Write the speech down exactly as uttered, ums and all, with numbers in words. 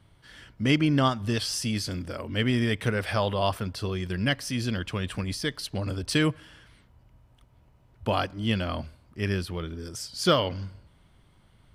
Maybe not this season, though. Maybe they could have held off until either next season or twenty twenty-six, one of the two. But, you know, it is what it is. So,